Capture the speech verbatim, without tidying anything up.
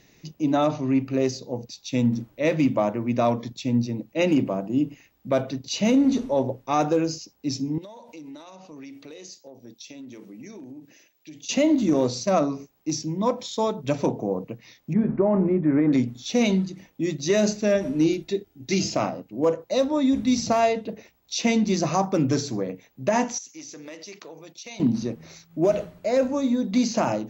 enough replace of to change everybody without changing anybody, but the change of others is not enough replace of the change of you. To change yourself is not so difficult. You don't need to really change. You just uh, need to decide. Whatever you decide, changes happen this way. That is the magic of a change. Whatever you decide,